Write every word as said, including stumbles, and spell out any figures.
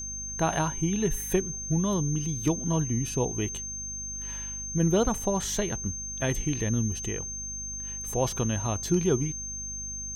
der er hele fem hundrede millioner lysår væk. Men hvad der forårsager den, er et helt andet mysterium. Forskerne har tidligere vist,